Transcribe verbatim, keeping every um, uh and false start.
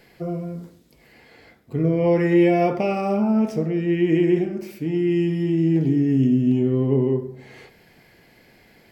Gloria Patri et Filio